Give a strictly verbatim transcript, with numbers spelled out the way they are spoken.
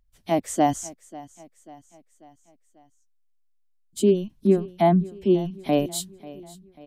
excess, G U M P H